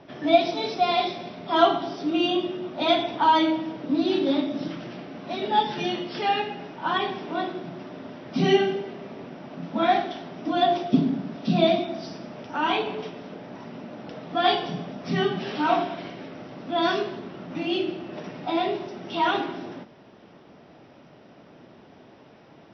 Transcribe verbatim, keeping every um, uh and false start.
Mister Says helps me if I need it. In the future, I want to work with kids. I like to help them read and count.